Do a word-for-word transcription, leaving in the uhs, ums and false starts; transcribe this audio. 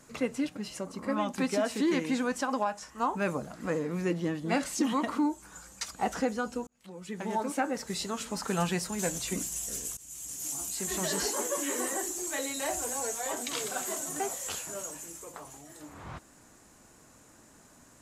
éclatée, je me suis sentie comme une petite cas, fille c'était... et puis je me tiens droite, non? Ben voilà, ouais, vous êtes bienvenue. Merci beaucoup. À très bientôt. Bon, je vais vous rendre ça parce que sinon je pense que l'ingé son il va me tuer. Je vais me changer. Bah, les lèvres, alors, ouais,